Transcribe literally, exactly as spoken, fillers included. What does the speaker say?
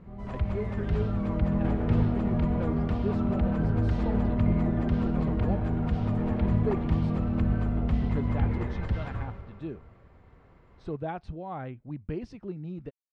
I feel for you, and I feel for you because this woman is insulted before you think it's a woman. It's big mistake, because that's what she's going to have to do. So that's why we basically need